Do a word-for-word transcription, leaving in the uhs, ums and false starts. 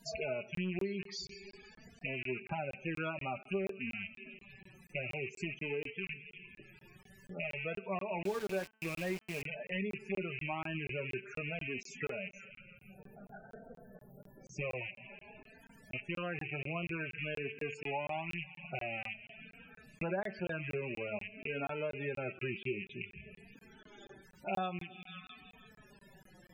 a few weeks and just kind of figure out my foot and that whole situation. Uh, but a, a word of explanation, any foot of mine is under tremendous stress. So I feel like it's a wonder it's made it this long. Uh, but actually I'm doing well. And I love you and I appreciate you. Um,